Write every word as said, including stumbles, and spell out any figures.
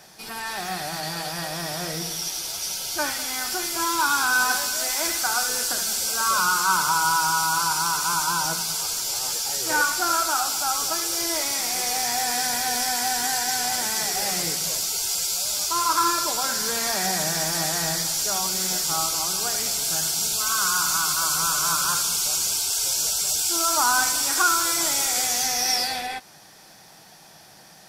死我以后